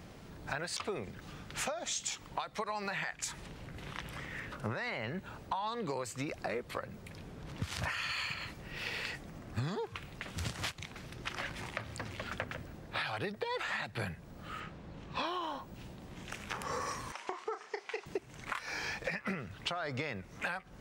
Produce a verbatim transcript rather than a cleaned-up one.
and a spoon. First, I put on the hat. Then, on goes the apron. Huh? How did that happen? Try again. Uh,